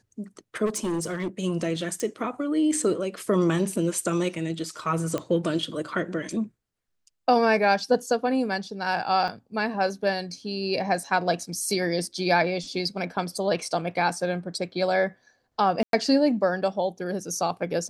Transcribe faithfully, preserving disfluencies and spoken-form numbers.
proteins aren't being digested properly. So it like ferments in the stomach and it just causes a whole bunch of like heartburn. Oh my gosh, that's so funny you mentioned that. Uh, my husband, he has had like some serious G I issues when it comes to like stomach acid in particular. Um, it actually like burned a hole through his esophagus